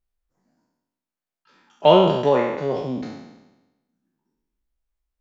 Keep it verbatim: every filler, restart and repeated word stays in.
All boy, todo junto.